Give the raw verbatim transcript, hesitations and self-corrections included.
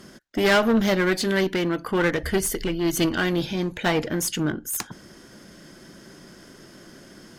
The album had originally been recorded acoustically using only hand-played instruments.